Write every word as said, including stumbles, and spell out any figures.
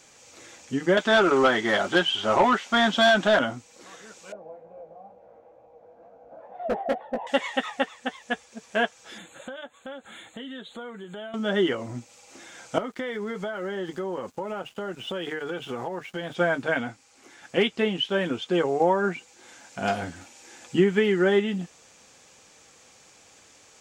You've got that other leg out. This is a horse fence antenna. He just throwed it down the hill. Okay, we're about ready to go up. What I started to say here, this is a horse fence antenna. eighteen stainless steel wires, uh, U V rated,